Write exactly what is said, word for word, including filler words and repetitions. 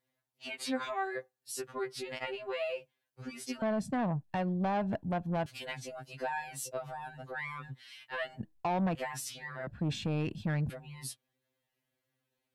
hits your heart, supports you in any way, please do let us know. I love, love, love connecting with you guys over on the gram, and all my guests here appreciate hearing from you.